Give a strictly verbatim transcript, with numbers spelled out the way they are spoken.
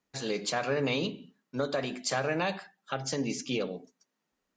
Ikasle txarrenei notarik txarrenak jartzen dizkiegu.